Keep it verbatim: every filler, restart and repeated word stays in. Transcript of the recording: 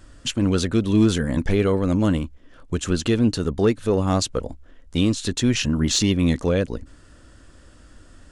Richmond was a good loser and paid over the money, which was given to the Blakeville Hospital, the institution receiving it gladly.